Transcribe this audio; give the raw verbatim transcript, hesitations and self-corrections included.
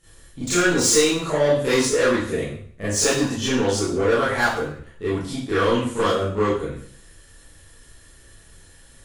He turned the same calm face to everything, and said to the generals that whatever happened, they would keep their own front unbroken.